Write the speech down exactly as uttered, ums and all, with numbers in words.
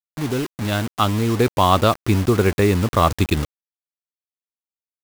മുതൽ ഞാൻ അങ്ങയുടെ പാത പിന്തുടരട്ടെ എന്ന് പ്രാർത്ഥിക്കുന്നു.